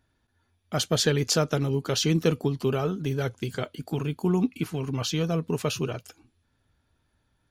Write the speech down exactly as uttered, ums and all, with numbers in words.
Especialitzat en educació intercultural, didàctica i currículum i formació del professorat.